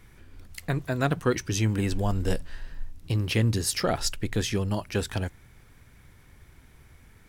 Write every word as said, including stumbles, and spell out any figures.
And and that approach presumably is one that engenders trust, because you're not just kind of